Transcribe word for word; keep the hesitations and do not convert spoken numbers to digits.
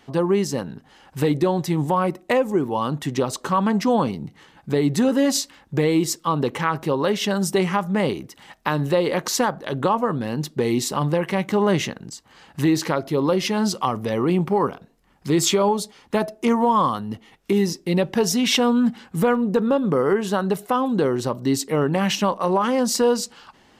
The reason: they don't invite everyone to just come and join. They do this based on the calculations they have made, and they accept a government based on their calculations. These calculations are very important. This shows that Iran is in a position where the members and the founders of these international alliances